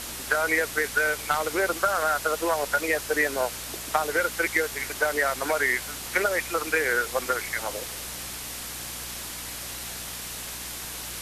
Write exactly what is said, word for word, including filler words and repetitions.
ஜாலியா பேச நாலு பேர் இருந்தா அந்த இடத்துல அவங்க தனியா தெரியணும், நாலு பேரை சிரிக்க வச்சுக்கிட்டு ஜாலியா அந்த மாதிரி சின்ன வயசுல இருந்து வந்த விஷயம் அது.